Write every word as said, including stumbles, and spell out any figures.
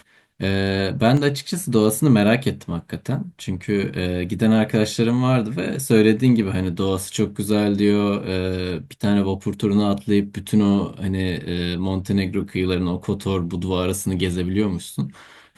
Ee, ben de açıkçası doğasını merak ettim hakikaten. Çünkü e, giden arkadaşlarım vardı ve söylediğin gibi hani doğası çok güzel diyor. Ee, bir tane vapur turuna atlayıp bütün o hani e, Montenegro kıyılarını, o Kotor, Budva arasını gezebiliyormuşsun.